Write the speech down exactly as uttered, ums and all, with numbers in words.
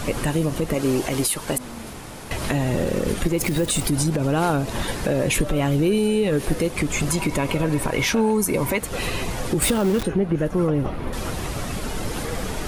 T'arrives en fait à les, à les surpasser. Euh, peut-être que toi tu te dis bah voilà euh, je peux pas y arriver, euh, peut-être que tu te dis que t'es incapable de faire les choses, et en fait au fur et à mesure tu vas te mettre des bâtons dans les roues.